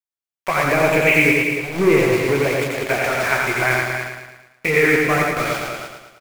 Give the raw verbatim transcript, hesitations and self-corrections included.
Find out if he really relates to that unhappy man. Here is my birth.